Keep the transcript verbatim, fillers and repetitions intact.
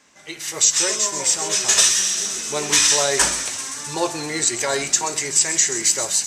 It frustrates me sometimes when we play modern music, that is twentieth century stuff.